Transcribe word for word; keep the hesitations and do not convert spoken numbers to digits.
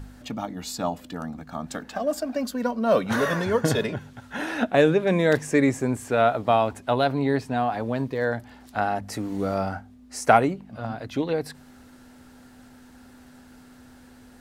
About yourself during the concert. Tell us some things we don't know. You live in New York City. I live in New York City since uh, about eleven years now. I went there uh, to uh, study uh, at Juilliard.